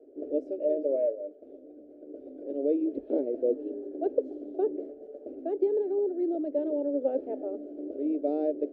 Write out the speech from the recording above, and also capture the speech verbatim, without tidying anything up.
Well, sometimes away I run. And away you die, Bogey. What the fuck? God damn it, I don't want to reload my gun. I want to revive Kappa. Revive the